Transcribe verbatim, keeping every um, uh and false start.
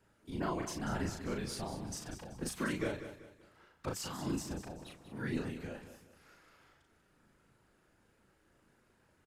You know, it's not as good as Solomon's Temple. It's pretty good, but Solomon's Temple is really good.